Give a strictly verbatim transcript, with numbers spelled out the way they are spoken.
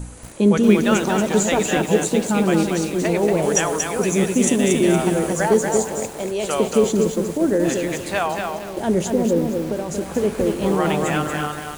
Indeed, as climate disruption hits the economy in real ways, it is increasingly being handled as business, and the expectations of reporters, understandably, but also critically analyzing